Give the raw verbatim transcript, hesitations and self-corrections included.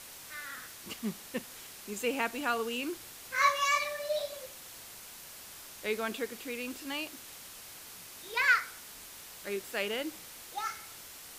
You say happy Halloween? Happy Halloween! Are you going trick-or-treating tonight? Yeah. Are you excited?